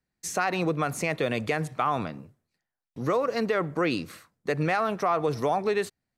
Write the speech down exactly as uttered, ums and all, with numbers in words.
siding with Monsanto and against Baumann, wrote in their brief that Mallinckrodt was wrongly dismissed